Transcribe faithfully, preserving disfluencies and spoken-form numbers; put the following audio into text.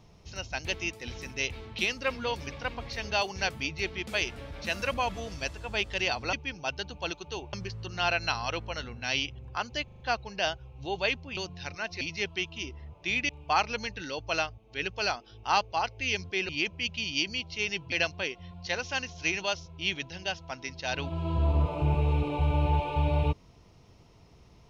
సంగతి తెలిసిందే. కేంద్రంలో మిత్రపక్షంగా ఉన్న బీజేపీపై చంద్రబాబు మెతక వైఖరి అవలంబి మద్దతు పలుకుతూ అవలంబిస్తున్నారన్న ఆరోపణలున్నాయి. అంతేకాకుండా ఓవైపు ధర్నా బీజేపీకి టీడీపీ పార్లమెంటు లోపల వెలుపల ఆ పార్టీ ఎంపీలు ఏపీకి ఏమీ చేయని బీడంపై చలసాని శ్రీనివాస్ ఈ విధంగా స్పందించారు.